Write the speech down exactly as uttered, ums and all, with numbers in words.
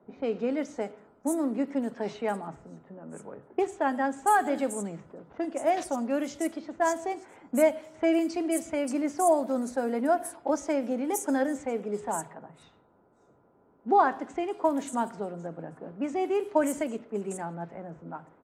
bir şey gelirse bunun yükünü taşıyamazsın bütün ömür boyu. Biz senden sadece bunu istiyoruz. Çünkü en son görüştüğü kişi sensin ve Sevinç'in bir sevgilisi olduğunu söyleniyor. O sevgiliyle Pınar'ın sevgilisi arkadaş. Bu artık seni konuşmak zorunda bırakıyor. Bize değil, polise git, bildiğini anlat en azından.